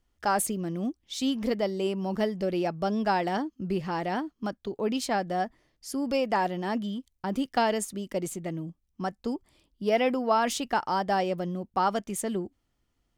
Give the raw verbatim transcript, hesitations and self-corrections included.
ಕಾಸಿಮನು ಶೀಘ್ರದಲ್ಲೇ ಮೊಘಲ್ ದೊರೆಯ ಬಂಗಾಳ, ಬಿಹಾರ ಮತ್ತು ಒಡಿಶಾದ ಸುಬೇದಾರನಾಗಿ ಅಧಿಕಾರ ಸ್ವೀಕರಿಸಿದನು ಮತ್ತು ಎರಡು ವಾರ್ಷಿಕ ಆದಾಯವನ್ನು ಪಾವತಿಸಲು